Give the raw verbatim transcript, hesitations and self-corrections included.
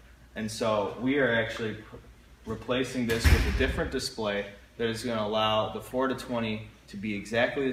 And so we are actually replacing this with a different display that is going to allow the four to twenty to be exactly the